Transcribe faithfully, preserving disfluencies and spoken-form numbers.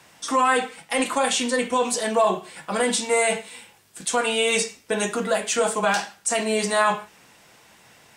Subscribe, any questions, any problems, enroll. I'm an engineer for twenty years, been a good lecturer for about ten years now.